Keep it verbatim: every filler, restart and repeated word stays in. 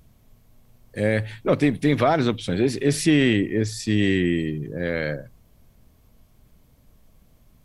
É, não, tem, tem várias opções. Esse, esse, esse, é,